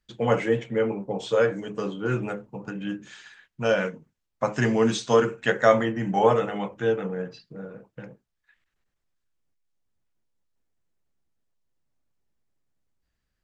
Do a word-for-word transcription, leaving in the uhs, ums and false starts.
como a gente mesmo não consegue, muitas vezes, né? Por conta de, né, patrimônio histórico que acaba indo embora, né? Uma pena, mas... É, é.